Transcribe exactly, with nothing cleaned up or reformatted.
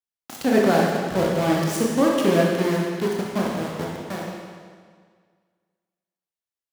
Telegraph Report one. Support you after your disappointment.